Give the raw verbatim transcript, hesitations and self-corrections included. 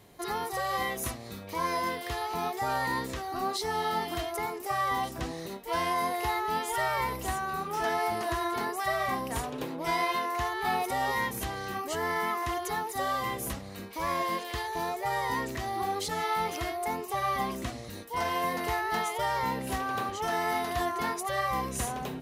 Todos recollent bonjour, guten Tag. Welcome is welcome, welcome, welcome, welcome. Bonjour, guten Tag. Recollent bonjour, guten Tag. Welcome is welcome, welcome, welcome.